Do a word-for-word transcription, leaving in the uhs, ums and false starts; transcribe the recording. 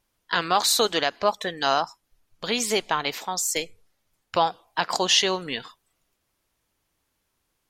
Un morceau de la porte nord, brisé par les Français, pend accroché au mur.